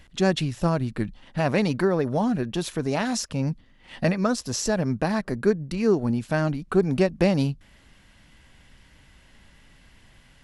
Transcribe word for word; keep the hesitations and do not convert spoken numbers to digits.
Judgy thought he could have any girl he wanted just for the asking, and it must have set him back a good deal when he found he couldn't get Benny.